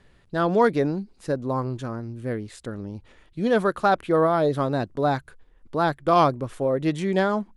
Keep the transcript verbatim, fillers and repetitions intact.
"Now, Morgan," said Long John very sternly, "you never clapped your eyes on that black, black dog before, did you now?"